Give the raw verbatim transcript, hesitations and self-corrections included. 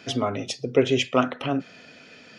money to the British Black Panthers.